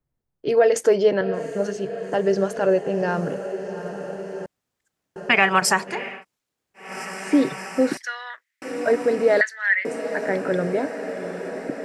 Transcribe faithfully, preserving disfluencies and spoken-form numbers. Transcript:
Igual estoy llena, no, no sé si tal vez más tarde tenga hambre. ¿Pero almorzaste? Sí, justo hoy fue el Día de las Madres acá en Colombia